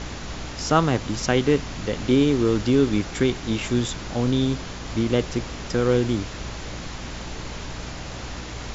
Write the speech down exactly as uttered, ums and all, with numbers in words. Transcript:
Some have decided that they will deal with trade issues only bilaterally.